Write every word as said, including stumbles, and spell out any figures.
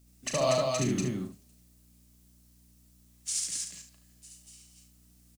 Talk to.